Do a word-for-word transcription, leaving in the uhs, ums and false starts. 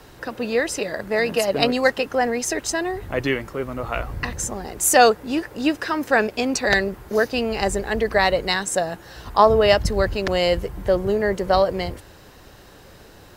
couple years here. Very it's good. And you work at Glenn Research Center? I do, in Cleveland, Ohio. Excellent. So you, you've come from intern working as an undergrad at NASA all the way up to working with the Lunar Development